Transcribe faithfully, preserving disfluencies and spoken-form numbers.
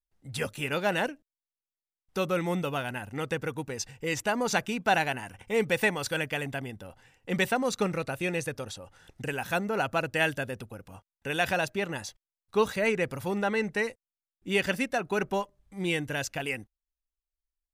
¿Yo quiero ganar? Todo el mundo va a ganar, no te preocupes. Estamos aquí para ganar. Empecemos con el calentamiento. Empezamos con rotaciones de torso, relajando la parte alta de tu cuerpo. Relaja las piernas, coge aire profundamente y ejercita el cuerpo mientras calienta.